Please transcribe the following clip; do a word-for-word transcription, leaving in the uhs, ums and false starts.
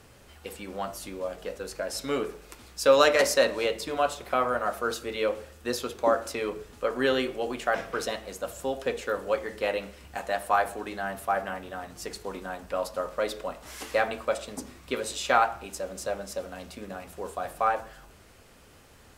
if you want to uh, get those guys smooth. So like I said, we had too much to cover in our first video. This was part two, but really what we tried to present is the full picture of what you're getting at that five forty-nine, five ninety-nine, and six forty-nine Belstar price point. If you have any questions, give us a shot, eight seven seven, seven nine two, nine four five five.